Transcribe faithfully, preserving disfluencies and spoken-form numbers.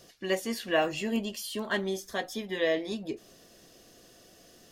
Placé sous la juridiction administrative de la Ligue.